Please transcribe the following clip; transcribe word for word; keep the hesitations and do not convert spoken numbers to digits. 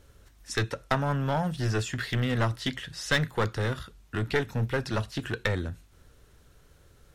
Cet amendement vise à supprimer l'article cinq quater, lequel complète l'article L.